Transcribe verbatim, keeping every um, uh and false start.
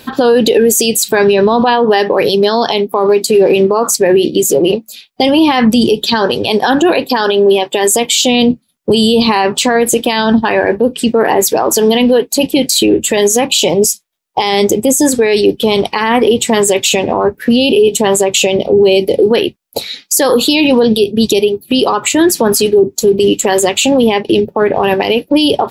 Upload receipts from your mobile, web, or email and forward to your inbox very easily. Then we have the accounting, and under accounting we have transaction, we have charts account, hire a bookkeeper as well. So I'm going to go take you to transactions, and this is where you can add a transaction or create a transaction with Wave. So here you will get, be getting three options. Once you go to the transaction, we have import automatically,